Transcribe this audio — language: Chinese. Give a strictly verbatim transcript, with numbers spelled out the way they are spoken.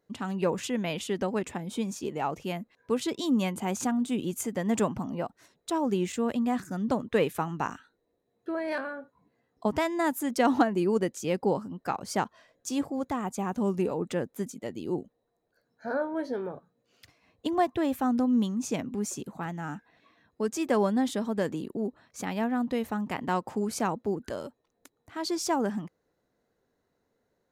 常有事没事都会传讯息聊天，不是一年才相聚一次的那种朋友，照理说应该很懂对方吧？对啊。哦，但那次交换礼物的结果很搞笑，几乎大家都留着自己的礼物。啊？为什么？因为对方都明显不喜欢啊。我记得我那时候的礼物想要让对方感到哭笑不得，他是笑得很